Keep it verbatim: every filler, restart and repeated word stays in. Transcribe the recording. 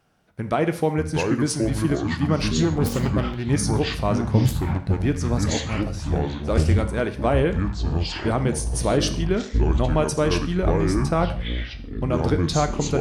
Wenn beide vor dem letzten Spiel wissen, wie, viele, wie man spielen muss, damit man in die nächste Gruppenphase kommt, dann wird sowas auch mal passieren. Sag ich dir ganz ehrlich, weil wir haben jetzt zwei Spiele, nochmal zwei Spiele am nächsten Tag und am dritten Tag kommt dann